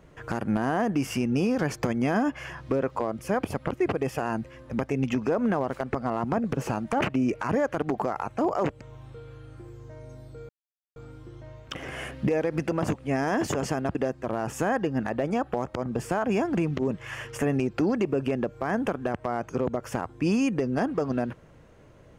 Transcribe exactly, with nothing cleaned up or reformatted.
Karena di sini restonya berkonsep seperti pedesaan. Tempat ini juga menawarkan pengalaman bersantap di area terbuka atau outdoor. Di area pintu masuknya, suasana sudah terasa dengan adanya pohon-pohon besar yang rimbun. Selain itu, di bagian depan terdapat gerobak sapi dengan bangunan.